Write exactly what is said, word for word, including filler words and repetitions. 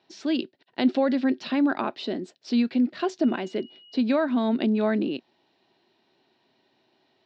sleep, and four different timer options so you can customize it to your home and your needs.